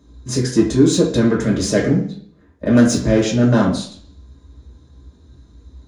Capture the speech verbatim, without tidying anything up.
sixty-two, September twenty-second, Emancipation announced.